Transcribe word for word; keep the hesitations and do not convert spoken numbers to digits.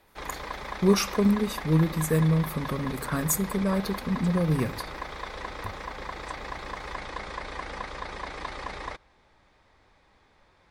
Ursprünglich wurde die Sendung von Dominik Heinzel geleitet und moderiert.